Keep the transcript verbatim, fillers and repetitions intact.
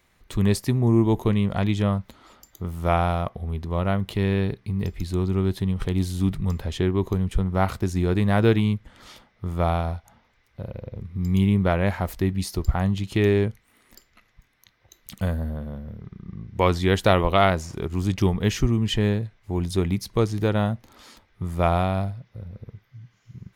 تونستیم مرور بکنیم علی جان و امیدوارم که این اپیزود رو بتونیم خیلی زود منتشر بکنیم چون وقت زیادی نداریم و میریم برای هفته بیست و پنج که بازیاش در واقع از روز جمعه شروع میشه. وولز و لیدز بازی دارن و